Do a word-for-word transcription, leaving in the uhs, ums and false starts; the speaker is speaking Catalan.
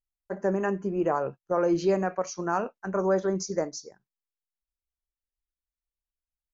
tractament antiviral, però la higiene personal en redueix la incidència.